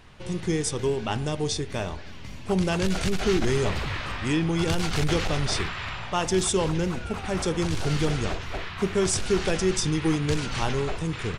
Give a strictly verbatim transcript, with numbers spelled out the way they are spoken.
탱크에서도 만나보실까요? 폼나는 탱크 외형, 일무이한 공격 방식, 빠질 수 없는 폭발적인 공격력, 흡혈 스킬까지 지니고 있는 관우 탱크.